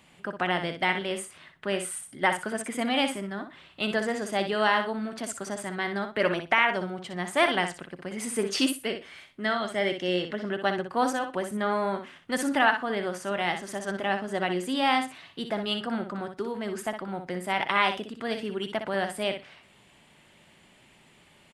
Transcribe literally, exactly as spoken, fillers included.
para de darles pues las cosas que se merecen, ¿no? Entonces, o sea, yo hago muchas cosas a mano, pero me tardo mucho en hacerlas, porque pues ese es el chiste, ¿no? O sea, de que, por ejemplo, cuando coso, pues no, no es un trabajo de dos horas, o sea, son trabajos de varios días, y también como, como tú, me gusta como pensar, ay, ¿qué tipo de figurita puedo hacer?